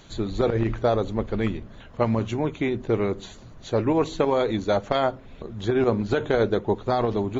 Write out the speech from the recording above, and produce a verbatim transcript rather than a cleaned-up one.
زره هکتاره ځمکه نه وي، په مجموع کې تر څلور سوه اضافه جریبه مځکه د کوکنارو د وجود